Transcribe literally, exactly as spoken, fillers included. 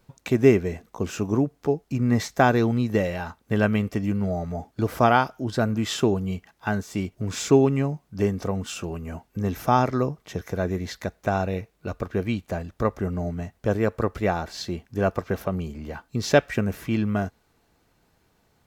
che deve, col suo gruppo, innestare un'idea nella mente di un uomo. Lo farà usando i sogni, anzi un sogno dentro un sogno. Nel farlo cercherà di riscattare la propria vita, il proprio nome, per riappropriarsi della propria famiglia. Inception è film